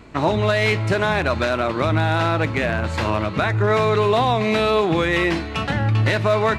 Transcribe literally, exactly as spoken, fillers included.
Home late tonight, I'll bet I run out of gas on a back road along the way. If I work